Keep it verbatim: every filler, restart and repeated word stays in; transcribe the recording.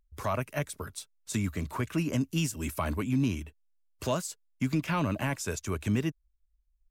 product experts, so you can quickly and easily find what you need. Plus, you can count on access to a committed